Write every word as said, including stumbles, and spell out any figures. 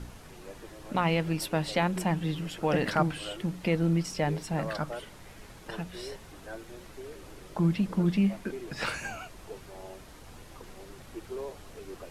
Nej, jeg ville spørge stjernetegn, fordi du spurgte, du, du gættede mit stjernetegn. Krebs. Krebs. Goody, goody.